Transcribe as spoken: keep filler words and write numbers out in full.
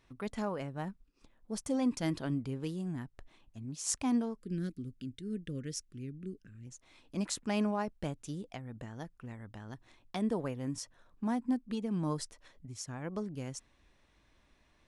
Margaret, however, was still intent on divvying up, and Miss Kendall could not look into her daughter's clear blue eyes and explain why Betty, Arabella, Clarabella, and the Whalens might not be the most desirable guests